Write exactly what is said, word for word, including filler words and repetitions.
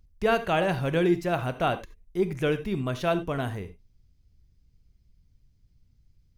त्या काळ्या हडळीच्या हातात एक जळती मशाल पण आहे.